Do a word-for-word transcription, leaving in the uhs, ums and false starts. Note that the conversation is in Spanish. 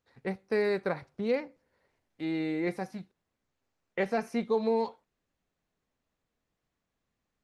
este traspié y es así, es así como